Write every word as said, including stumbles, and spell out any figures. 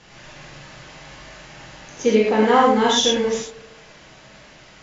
Телеканал «Наши музыки».